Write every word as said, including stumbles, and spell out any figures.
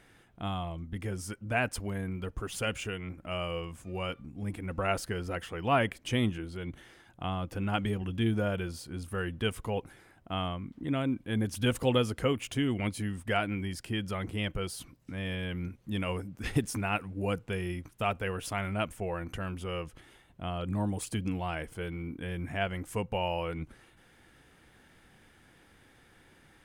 Um, because that's when the perception of what Lincoln, Nebraska is actually like changes. And uh, to not be able to do that is is very difficult. Um, you know, and, and it's difficult as a coach, too, once you've gotten these kids on campus and, you know, it's not what they thought they were signing up for in terms of uh, normal student life and, and having football and